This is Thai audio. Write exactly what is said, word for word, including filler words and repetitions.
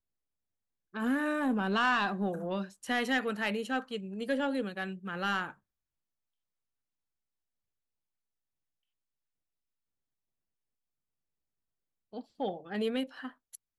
อ่าหม่าล่าโหใช่ใช่คนไทยนี่ชอบกินนี่ก็ชอบกินเหมือนกันหม่าล่าโอ้โหอันนี้ไม่พลาด